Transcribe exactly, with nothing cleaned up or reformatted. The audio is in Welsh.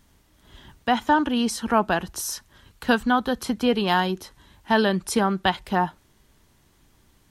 Bethan Rhys Roberts, Cyfnod y Tuduriaid, Helyntion Beca.